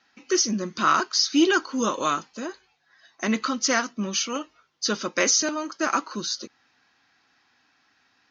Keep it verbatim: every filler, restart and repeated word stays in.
Gibt es in den Parks vieler Kurorte eine Konzertmuschel zur Verbesserung der Akustik.